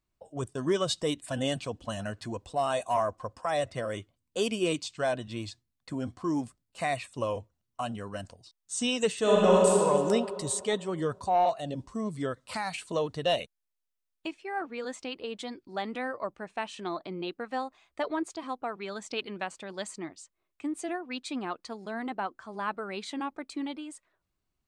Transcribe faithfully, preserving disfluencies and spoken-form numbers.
with the Real Estate Financial Planner to apply our proprietary eighty-eight strategies to improve cash flow on your rentals. See the show notes for a link to schedule your call and improve your cash flow today. If you're a real estate agent, lender, or professional in Naperville that wants to help our real estate investor listeners, consider reaching out to learn about collaboration opportunities